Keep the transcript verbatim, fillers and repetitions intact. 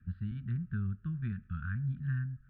sĩ đến từ tu viện ở Ái Nhĩ Lan